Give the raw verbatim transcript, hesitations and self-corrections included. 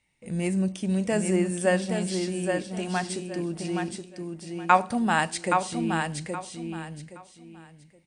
Mesmo que muitas Mesmo vezes, que a, muitas gente vezes a gente tem uma atitude, tem uma atitude automática, automática de, de, automática de,